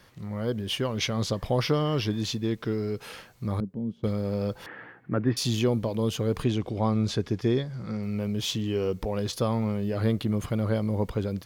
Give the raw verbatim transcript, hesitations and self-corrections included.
Ouais, bien sûr, l'échéance approche, hein. J'ai décidé que ma réponse, heu, ma décision, pardon, serait prise courant cet été, heu, même si, heu, pour l'instant, il y a rien qui me freinerait à me représenter.